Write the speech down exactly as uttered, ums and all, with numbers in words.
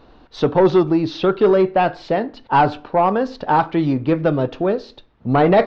supposedly circulate that scent as promised after you give them a twist? My next